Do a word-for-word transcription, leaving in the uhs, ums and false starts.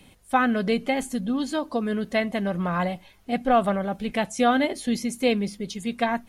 Fanno dei test d'uso come un utente normale e provano l'applicazione sui sistemi specificati